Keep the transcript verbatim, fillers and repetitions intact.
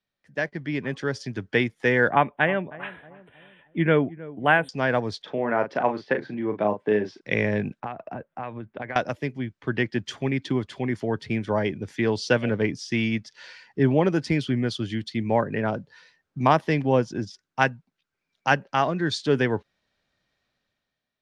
That could be an interesting debate there. Um, I am you know, last night I was torn. I t I was texting you about this, and I I I was I got I think we predicted twenty-two of twenty-four teams right in the field, seven of eight seeds, and one of the teams we missed was U T Martin, and I my thing was is I I I understood they were